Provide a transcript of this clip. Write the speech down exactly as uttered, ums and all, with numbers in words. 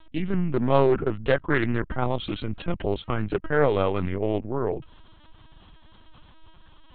Even the mode of decorating their palaces and temples finds a parallel in the old world.